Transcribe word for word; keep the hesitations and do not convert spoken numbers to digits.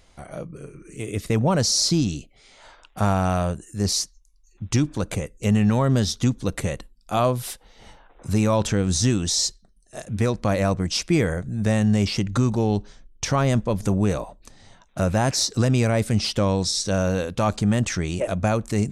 uh, if they want to see uh, this duplicate, an enormous duplicate of the altar of Zeus uh, built by Albert Speer, then they should Google Triumph of the Will. Uh, that's Lemmy Riefenstahl's uh, documentary about the